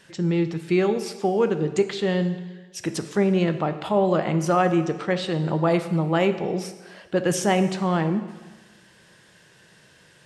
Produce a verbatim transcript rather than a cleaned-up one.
to move the fields forward of addiction, schizophrenia, bipolar, anxiety, depression away from the labels, but at the same time